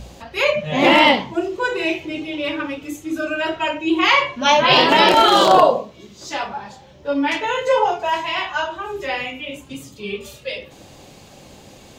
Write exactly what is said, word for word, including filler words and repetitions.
हैं। उनको देखने के लिए हमें किसकी जरूरत पड़ती है? माइक्रोस्कोप। शाबाश। तो मैटर जो होता है, अब हम जाएंगे इसकी स्टेज पे।